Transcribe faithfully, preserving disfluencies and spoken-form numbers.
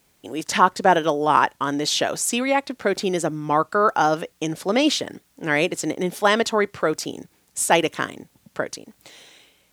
We've talked about it a lot on this show. C-reactive protein is a marker of inflammation. All right, it's an inflammatory protein, cytokine protein.